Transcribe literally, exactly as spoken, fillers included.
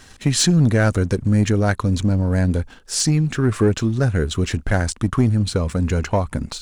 He soon gathered that Major Lackland's memoranda seemed to refer to letters which had passed between himself and Judge Hawkins.